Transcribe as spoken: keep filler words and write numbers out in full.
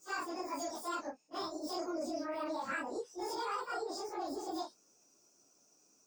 os caras tentando fazer o que é certo, né, e sendo conduzidos de uma maneira meio errada ali, e você vê ela ali mexendo os papeizinhos, quer dizer,